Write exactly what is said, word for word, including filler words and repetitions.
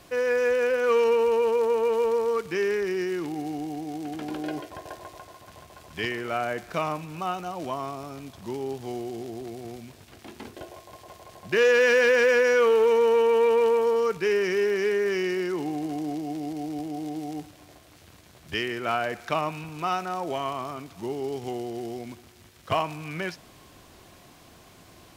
Daylight come and I want to go home. Day, oh, day, oh. Daylight come and I want to go home. Come, Mister